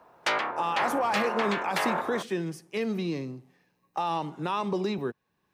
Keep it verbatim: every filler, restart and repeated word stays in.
Uh, that's why I hate when I see Christians envying um, non-believers.